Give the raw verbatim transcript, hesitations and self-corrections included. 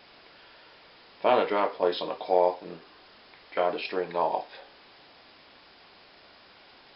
Find a dry place on a cloth and dry the string off.